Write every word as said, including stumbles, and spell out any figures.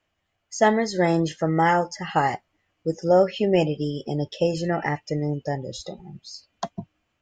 Summers range from mild to hot, with low humidity and occasional afternoon thunderstorms.